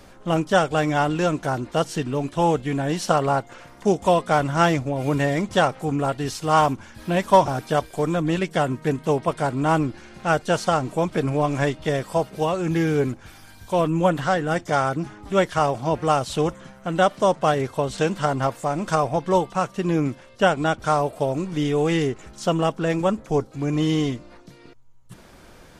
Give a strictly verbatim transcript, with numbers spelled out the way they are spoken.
หลังจากรายงานเรื่องการตัดสินลงโทษอยู่ในสหรัฐผู้ก่อการให้หัวหุนแหงจากกลุ่มรัฐอิสลามในข้อหาจับคนอเมริกันเป็นตัวประกันนั้นอาจจะสร้างความเป็นห่วงให้แก่ครอบครัวอื่นๆก่อนม่วนท้ายรายการด้วยข่าวรอบล่าสุดอันดับต่อไปขอเชิญท่านรับฟังข่าวรอบโลกภาคที่หนึ่งจากนักข่าวของ วี โอ เอ สำหรับแรงวันพุธมื้อนี้